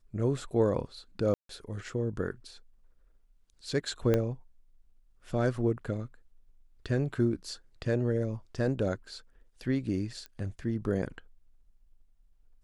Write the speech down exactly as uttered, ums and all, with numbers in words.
No squirrels, doves, or shorebirds. Six quail, five woodcock, ten coots, ten rail, ten ducks, three geese, and three brant.